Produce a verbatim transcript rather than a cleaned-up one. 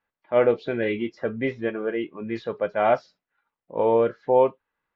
third option रहेगी छब्बीस जनवरी उन्नीस सौ पचास और फोर्थ